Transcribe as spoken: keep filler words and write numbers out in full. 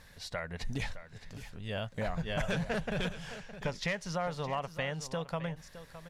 started. Yeah. Started. Yeah. Yeah. Yeah. Because chances are there's a lot of fans still coming.